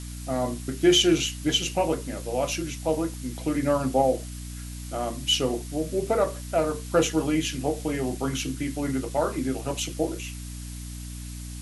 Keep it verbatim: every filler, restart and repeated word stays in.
Um, but this is this is public now. The lawsuit is public, including our involvement. Um, so we'll, we'll put up our press release, and hopefully it will bring some people into the party that'll help support us.